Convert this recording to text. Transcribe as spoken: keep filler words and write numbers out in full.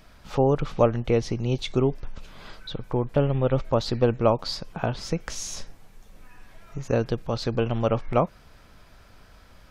four volunteers in each group. So total number of possible blocks are six. These are the possible number of blocks.